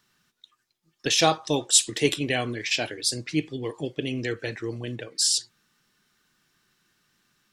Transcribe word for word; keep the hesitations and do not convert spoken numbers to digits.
The shop folks were taking down their shutters and people were opening their bedroom windows.